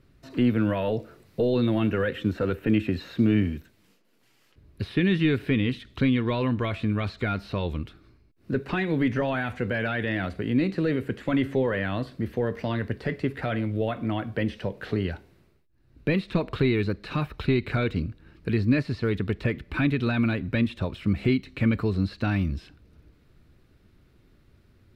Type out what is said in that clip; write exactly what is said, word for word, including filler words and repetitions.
even roll, all in the one direction so the finish is smooth. As soon as you have finished, clean your roller and brush in Rust Guard solvent. The paint will be dry after about eight hours, but you need to leave it for twenty-four hours before applying a protective coating of White Knight Benchtop Clear. Benchtop Clear is a tough clear coating that is necessary to protect painted laminate benchtops from heat, chemicals and stains.